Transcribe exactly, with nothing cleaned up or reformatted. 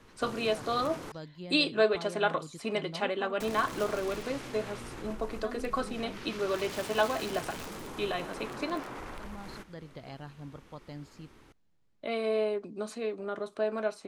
Sofríes todo y luego echas el arroz sin el echar el agua ni nada, lo revuelves, dejas un poquito que se cocine y luego le echas el agua y la sal y la dejas ahí cocinando. Termasuk dari daerah yang berpotensi. Eh, no sé, un arroz puede demorarse